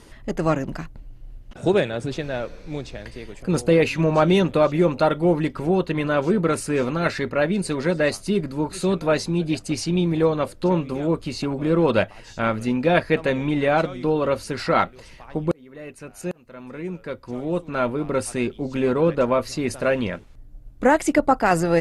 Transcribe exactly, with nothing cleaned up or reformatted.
этого рынка. К настоящему моменту объем торговли квотами на выбросы в нашей провинции уже достиг двухсот восьмидесяти семи миллионов тонн двуокиси углерода, а в деньгах это миллиард долларов США. Хубэй является центром рынка квот на выбросы углерода во всей стране. Практика показывает,